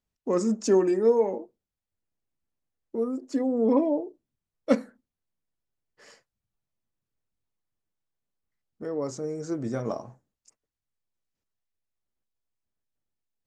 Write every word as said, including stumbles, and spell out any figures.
我是九零后，我是九五后。因为我声音是比较老。